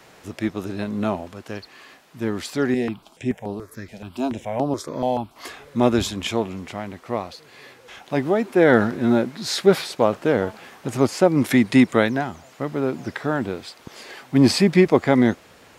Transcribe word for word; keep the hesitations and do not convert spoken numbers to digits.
the people they didn't know, but they, there was thirty-eight people that they could identify, almost all mothers and children trying to cross. Like right there in that swift spot there, it's about seven feet deep right now, right where the, the current is. When you see people coming